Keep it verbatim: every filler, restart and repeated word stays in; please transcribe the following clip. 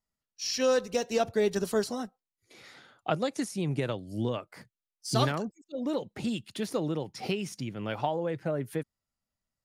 should get the upgrade to the first line. I'd like to see him get a look. Something. You know, just a little peek, just a little taste even. Like Holloway played fifty.